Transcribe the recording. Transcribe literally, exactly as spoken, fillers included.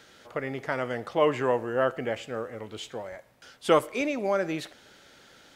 Put any kind of enclosure over your air conditioner, it'll destroy it. So if any one of these